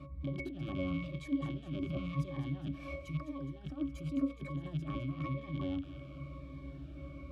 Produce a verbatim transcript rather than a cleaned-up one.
대출이 가능하면서 하지 않으면 주가가 올라서 주식으로 조달하지 않으면 안 된다는 거예요.